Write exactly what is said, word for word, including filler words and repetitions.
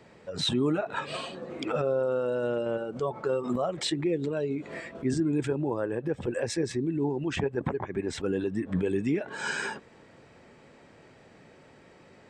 سيولة. آه دونك ظهرت شنقايل راي يلزم نفهموها. الهدف الاساسي منه هو مش هدف ربحي بالنسبه للبلديه،